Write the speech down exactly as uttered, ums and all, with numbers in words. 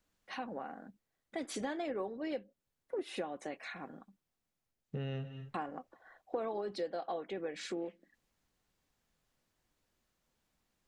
看完，但其他内容我也不需要再看了。嗯，看了，或者我觉得哦，这本书